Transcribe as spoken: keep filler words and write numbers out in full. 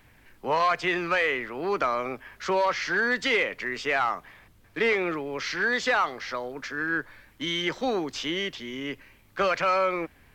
我今为汝等说十戒之相，令汝十项手持，以护其体，各称